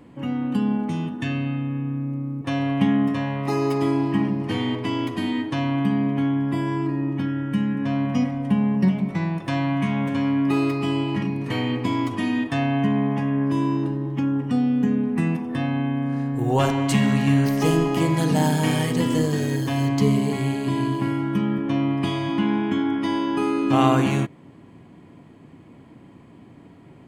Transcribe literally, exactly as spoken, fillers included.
What do you think in the light of the day? Are you